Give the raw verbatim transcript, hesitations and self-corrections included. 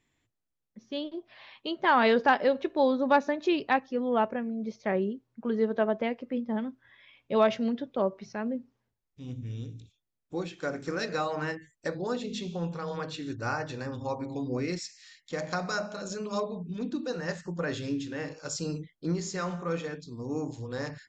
Sim. Então, aí eu, ta- eu, tipo, uso bastante aquilo lá pra me distrair. Inclusive, eu tava até aqui pintando. Eu acho muito top, sabe? Uhum. Poxa, cara, que legal, né? É bom a gente encontrar uma atividade, né, um hobby como esse, que acaba trazendo algo muito benéfico para a gente, né? Assim, iniciar um projeto novo, né?